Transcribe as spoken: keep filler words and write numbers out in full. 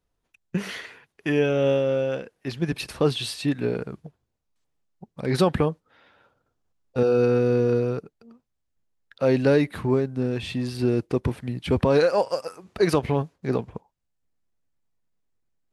Et, euh, et je mets des petites phrases du style, euh, par exemple, hein, euh, I like when uh, she's uh, top of me. Tu vois, par oh, oh, exemple, hein, exemple.